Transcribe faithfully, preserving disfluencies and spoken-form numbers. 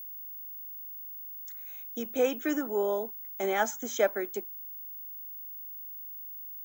He paid for the wool and asked the shepherd to